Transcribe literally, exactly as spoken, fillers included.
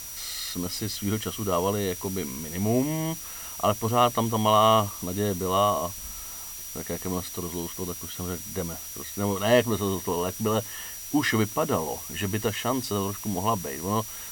jsme si svýho času dávali jakoby minimum, ale pořád tam ta malá naděje byla a tak jakmile se to rozloustlo, tak už jsem řekl, jdeme. Prostě, nebo ne, jakmile se to rozloustlo, ale jakmile už vypadalo, že by ta šance trošku mohla být. Ono